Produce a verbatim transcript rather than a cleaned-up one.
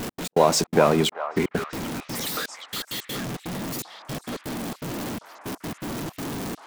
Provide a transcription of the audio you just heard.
velocity values right here.